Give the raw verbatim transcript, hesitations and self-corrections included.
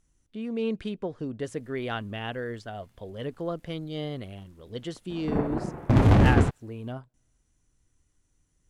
Do you mean people who disagree on matters of political opinion and religious views? Asked Lena.